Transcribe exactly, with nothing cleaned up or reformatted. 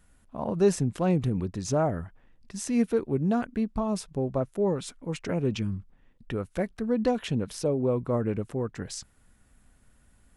All this inflamed him with desire to see if it would not be possible by force or stratagem to effect the reduction of so well guarded a fortress.